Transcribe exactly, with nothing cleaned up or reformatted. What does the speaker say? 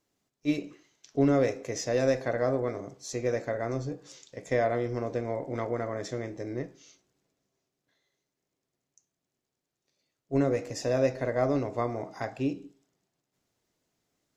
Y una vez que se haya descargado, bueno, sigue descargándose, es que ahora mismo no tengo una buena conexión a internet. Una vez que se haya descargado, nos vamos aquí